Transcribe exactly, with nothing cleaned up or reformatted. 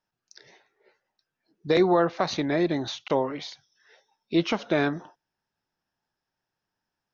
They were fascinating stories, each of them